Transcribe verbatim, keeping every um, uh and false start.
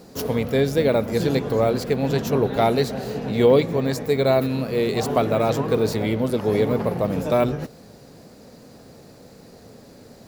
Los comités de garantías electorales que hemos hecho locales y hoy con este gran eh, espaldarazo que recibimos del gobierno departamental.